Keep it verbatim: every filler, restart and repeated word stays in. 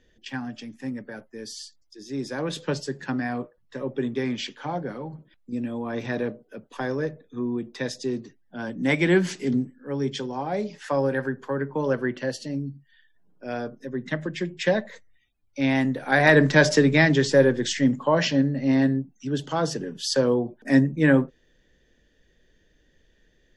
challenging thing about this disease. I was supposed to come out to opening day in Chicago. You know, I had a, a pilot who had tested uh, negative in early July, followed every protocol, every testing, uh, every temperature check. And I had him tested again just out of extreme caution, and he was positive. So, and, you know,